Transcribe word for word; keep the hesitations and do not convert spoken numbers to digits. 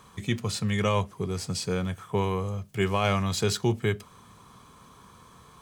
Ekipo sem igral, tako da sem se nekako privajal na vse skupaj.